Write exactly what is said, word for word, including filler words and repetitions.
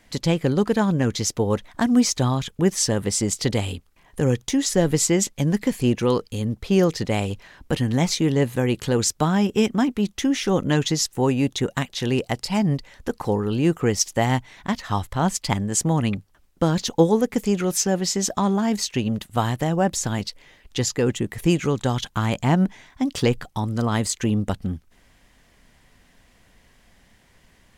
to take a look at our notice board, and we start with services today. There are two services in the cathedral in Peel today, but unless you live very close by, it might be too short notice for you to actually attend the choral Eucharist there at half past ten this morning. But all the cathedral services are live streamed via their website. Just go to cathedral dot I M and click on the live stream button.